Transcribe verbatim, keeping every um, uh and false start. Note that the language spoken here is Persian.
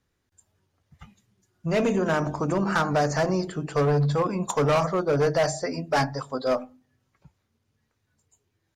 نمیدونم کدوم هموطنی تو تورنتو این کلاه رو داده دست این بنده خدا.